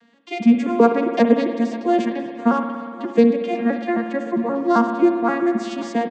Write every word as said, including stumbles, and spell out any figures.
Teacher loving evident displeasure and prompt to vindicate her character for more lofty requirements, she said.